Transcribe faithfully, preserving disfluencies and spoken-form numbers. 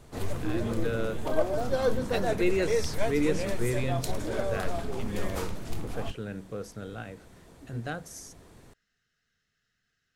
and, uh, and various various variants of that in your professional and personal life. And that's